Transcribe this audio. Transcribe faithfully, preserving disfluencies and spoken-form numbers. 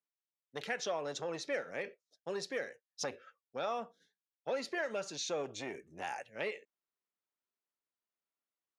The catch-all is Holy Spirit, right? Holy Spirit. It's like, well, Holy Spirit must have showed Jude that, right?